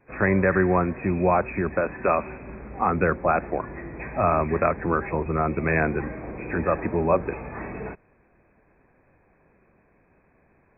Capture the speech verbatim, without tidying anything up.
trained everyone to watch your best stuff on their platform uh, without commercials and on demand, and it turns out people loved it.